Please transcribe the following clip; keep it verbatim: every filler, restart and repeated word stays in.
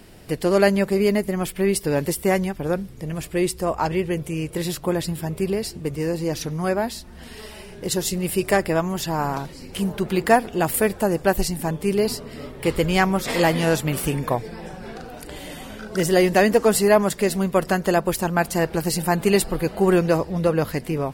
De todo el año que viene tenemos previsto, durante este año, perdón, tenemos previsto abrir veintitrés escuelas infantiles, veintidós de ellas son nuevas. Eso significa que vamos a quintuplicar la oferta de plazas infantiles que teníamos el año dos mil cinco. Desde el Ayuntamiento consideramos que es muy importante la puesta en marcha de plazas infantiles porque cubre un, do, un doble objetivo.